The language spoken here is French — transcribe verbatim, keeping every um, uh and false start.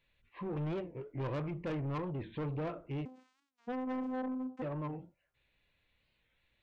Fournir le ravitaillement des soldats et